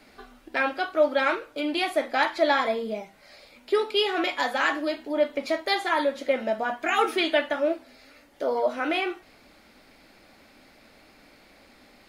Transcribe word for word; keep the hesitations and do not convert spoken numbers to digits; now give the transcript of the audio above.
नाम का programme India सरकार चला रही है। क्योंकि हमें आजाद हुए पूरे पिछहत्तर साल हो चुके हैं, मैं बहुत प्राउड फील करता हूँ। तो हमें